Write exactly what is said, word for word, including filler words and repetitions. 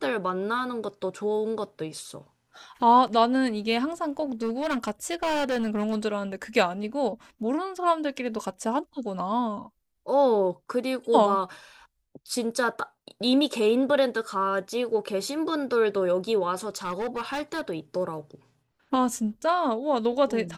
가족들 만나는 것도 좋은 것도 있어. 아, 나는 이게 항상 꼭 누구랑 같이 가야 되는 그런 건 줄 알았는데 그게 아니고 모르는 사람들끼리도 같이 하는 거구나. 어, 그리고 어, 막 진짜 따- 이미 개인 브랜드 가지고 계신 분들도 여기 와서 작업을 할 때도 있더라고. 아, 진짜? 우와, 너가 되, 다